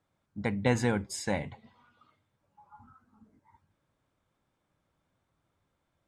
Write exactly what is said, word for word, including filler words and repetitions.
The desert said.